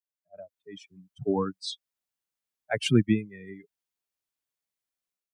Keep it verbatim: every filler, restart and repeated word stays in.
adaptation towards actually being a